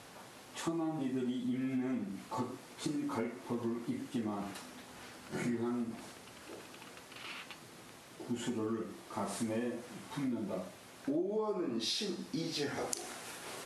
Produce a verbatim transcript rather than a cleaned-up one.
천한 이들이 입는 거친 갈포를 입지만 귀한 구슬을 가슴에 품는다. 오원은 신이지하고